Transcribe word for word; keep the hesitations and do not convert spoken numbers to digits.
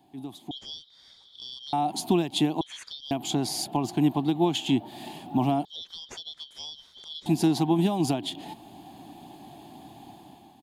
do współpracy na stulecie odzyskania przez Polskę niepodległości. Można nic ze sobą wiązać.